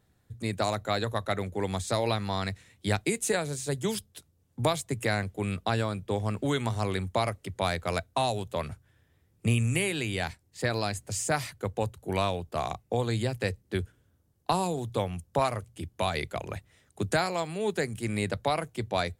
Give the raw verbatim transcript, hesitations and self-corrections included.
niitä alkaa joka kadun kulmassa olemaan. Ja itse asiassa just vastikään, kun ajoin tuohon uimahallin parkkipaikalle auton, niin neljä sellaista sähköpotkulautaa oli jätetty auton parkkipaikalle. Kun täällä on muutenkin niitä parkkipaikkoja,